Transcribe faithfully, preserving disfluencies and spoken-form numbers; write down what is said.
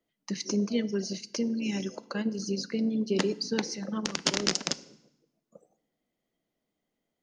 dufite indirimbo zifite umwihariko kandi zizwi n'ingeri zose nk'amagorwa